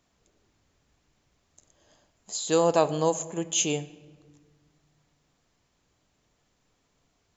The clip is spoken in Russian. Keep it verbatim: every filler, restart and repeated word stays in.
все равно включи